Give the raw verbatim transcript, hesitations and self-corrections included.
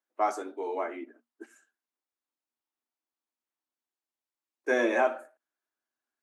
发生过外遇的。对他，